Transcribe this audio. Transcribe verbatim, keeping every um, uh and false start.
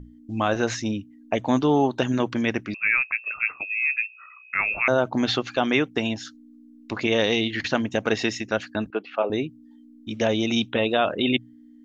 Mas assim, aí quando terminou o primeiro episódio, ela começou a ficar meio tenso. Porque é justamente apareceu esse traficante que eu te falei. E daí ele pega. Ele